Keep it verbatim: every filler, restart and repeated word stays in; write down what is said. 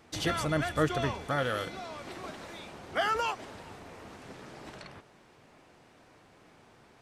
ships and I'm supposed to be further. Man up!